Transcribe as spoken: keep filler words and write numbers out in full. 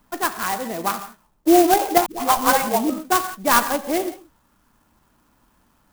มันจะหายไปไหนวะกูไม่ได้เอาอะไรของมึงสักอย่างไปทิ้ง